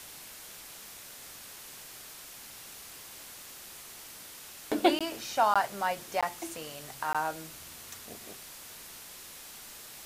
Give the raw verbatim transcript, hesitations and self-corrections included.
We shot my death scene. Um,